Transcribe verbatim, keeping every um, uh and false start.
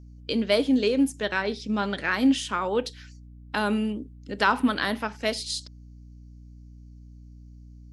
in welchen Lebensbereich man reinschaut, ähm, darf man einfach feststellen,